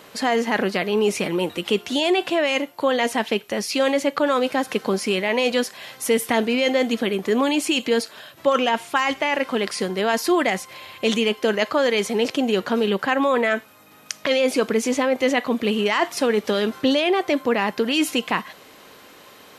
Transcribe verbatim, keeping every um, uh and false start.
a desarrollar inicialmente, que tiene que ver con las afectaciones económicas que consideran ellos se están viviendo en diferentes municipios por la falta de recolección de basuras. El director de Acodres en el Quindío, Camilo Carmona, evidenció precisamente esa complejidad, sobre todo en plena temporada turística.